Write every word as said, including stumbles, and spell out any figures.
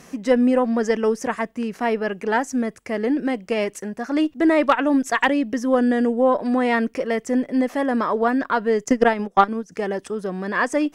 جميرهم مزلو سرحتي فايبر جلاس متكلن مجايت انتخلي بناي بعلهم صعري بزونن و مويان كلتن نفل مأوان أب تجراي مقانوز جلتو زمن عسي